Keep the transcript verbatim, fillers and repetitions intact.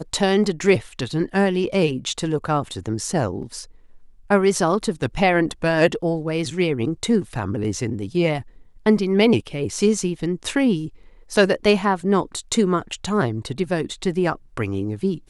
turned adrift at an early age to look after themselves, a result of the parent bird always rearing two families in the year, and in many cases even three, so that they have not too much time to devote to the upbringing of each.